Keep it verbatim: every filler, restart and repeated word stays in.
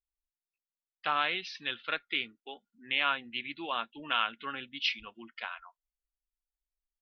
Tails nel frattempo ne ha individuato un altro nel vicino vulcano.